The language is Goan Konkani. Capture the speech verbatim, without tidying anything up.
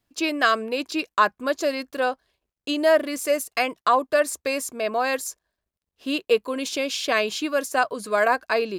ची नामनेची आत्मचरित्र inner recess and outer space memoirs ही एकुणीश्शें शांयशीं वर्सा उजवाडाक आयली.